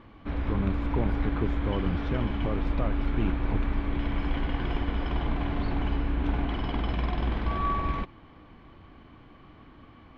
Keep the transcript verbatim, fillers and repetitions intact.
från den skånska kuststaden, känd för starksprit och